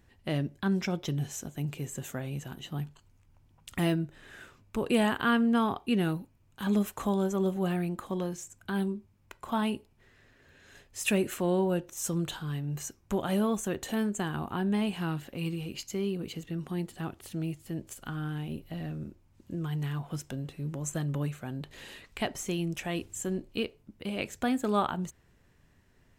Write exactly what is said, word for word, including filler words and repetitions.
Um, androgynous, I think, is the phrase, actually. Um, but yeah, I'm not, you know, I love colours, I love wearing colours. I'm quite straightforward sometimes, but I also, it turns out, I may have A D H D, which has been pointed out to me since I, um, my now husband, who was then boyfriend, kept seeing traits, and it, it explains a lot. I'm